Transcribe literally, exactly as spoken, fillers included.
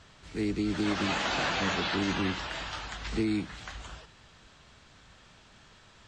the the the the the the, the, the